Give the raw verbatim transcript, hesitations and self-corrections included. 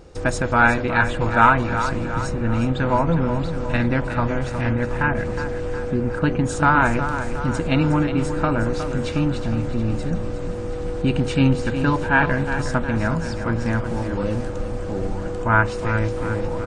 Specify the actual values so you can see the names of all the rooms and their colors and their patterns. You can click inside into any one of these colors and change them if you need to. You can change the fill pattern to something else, for example wood or plastic or